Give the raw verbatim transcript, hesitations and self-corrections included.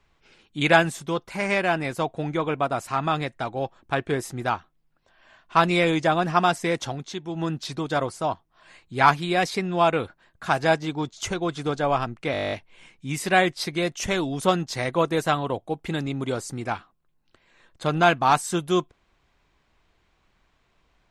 이란 수도 테헤란에서 공격을 받아 사망했다고 발표했습니다. 하니에 의장은 하마스의 정치부문 지도자로서 야히야 신와르 가자지구 최고 지도자와 함께 이스라엘 측의 최우선 제거 대상으로 꼽히는 인물이었습니다. 전날 마수드